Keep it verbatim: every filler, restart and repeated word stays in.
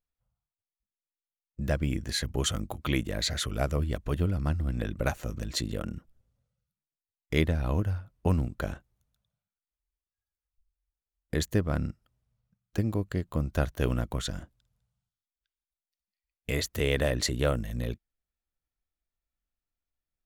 David se puso en cuclillas a su lado y apoyó la mano en el brazo del sillón. Era ahora o nunca. Esteban, tengo que contarte una cosa. Este era el sillón en el